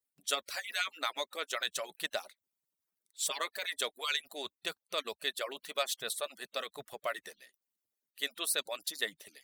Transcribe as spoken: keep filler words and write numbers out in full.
ଜଥାଇରାମ ନାମକ ଜଣେ ଚୌକିଦାର ସରକାରୀ ଜଗୁଆଳୀଙ୍କୁ ଉତ୍ତ୍ୟକ୍ତ ଲୋକେ ଜଳୁଥିବା ଷ୍ଟେସନ ଭିତରକୁ ଫୋପାଡ଼ି ଦେଲେ, କିନ୍ତୁ ସେ ବଞ୍ଚି ଯାଇଥିଲେ।